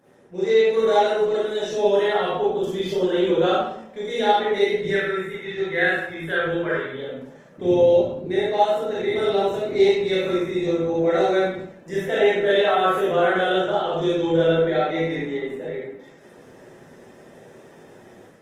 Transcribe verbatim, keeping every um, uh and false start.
मुझे एक उदाहरण ऊपर में शो हो रहे हैं, आपको कुछ भी शो नहीं होगा क्योंकि यहाँ पे मेरी डीएफसी की जो गैस फीस है वो पड़ेगी। तो मेरे पास तकरीबन लमसम एक डीएफसी जो वो पड़ा हुआ है जिसका रेट पहले आठ से बारह डॉलर था, अब जो दो डॉलर पे आगे गिर गया इसका रेट।